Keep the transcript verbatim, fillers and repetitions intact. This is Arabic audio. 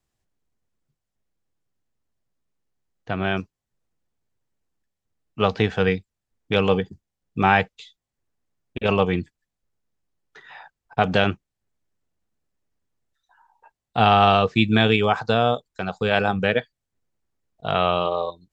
تمام. لطيفة دي. يلا بينا. معاك. يلا بينا. هبدأ أنا. آه في دماغي واحدة كان أخويا قالها امبارح. آه